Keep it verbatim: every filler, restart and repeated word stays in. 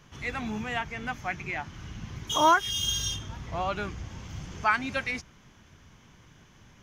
ये तो मुंह में जाके अंदर फट गया। और और पानी तो टेस्ट